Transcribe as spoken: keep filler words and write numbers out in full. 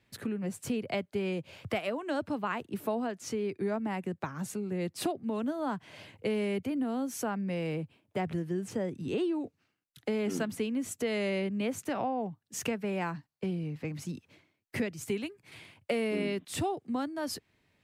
Universitet, at øh, der er jo noget på vej i forhold til øremærket barsel. Øh, to måneder, øh, det er noget, som øh, der er blevet vedtaget i E U, øh, mm. som senest øh, næste år skal være øh, hvad kan man sige, kørt i stilling. Øh, mm. To måneders